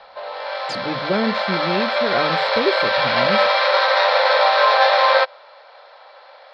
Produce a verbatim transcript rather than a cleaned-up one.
We've learned she needs her own space at times.